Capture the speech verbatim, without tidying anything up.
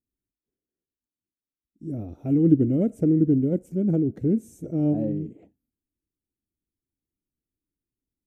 Ja, hallo liebe Nerds, hallo liebe Nerdsinnen, hallo Chris. Ähm, Hi.